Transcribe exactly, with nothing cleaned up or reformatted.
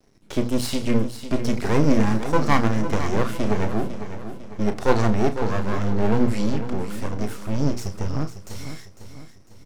qui est issu d'une petite graine. Il a un programme à l'intérieur, figurez-vous. Il est programmé pour avoir une longue vie, pour faire des fruits, et cetera.